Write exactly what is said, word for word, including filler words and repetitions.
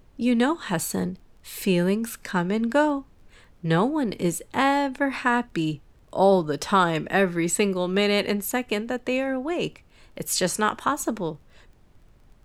You know, Hassan, feelings come and go. No one is ever happy all the time, every single minute and second that they are awake. It's just not possible.